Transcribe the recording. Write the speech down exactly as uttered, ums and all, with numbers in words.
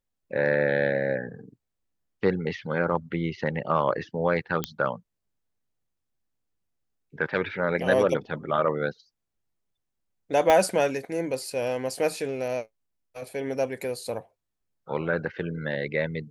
آه فيلم اسمه إيه يا ربي سنة اه اسمه وايت هاوس داون. انت بتحب الفيلم الاجنبي اه ولا طب، بتحب العربي بس؟ لا بقى اسمع الاتنين، بس آه، ما سمعتش ال- الفيلم ده قبل كده الصراحة. والله ده فيلم جامد.